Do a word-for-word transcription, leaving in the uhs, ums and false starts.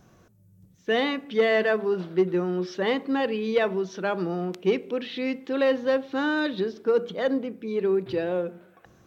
Saint Pierre vous bidon, Sainte Marie à vous ramon, qui poursuit tous les enfants jusqu'au tienne du Pirouja.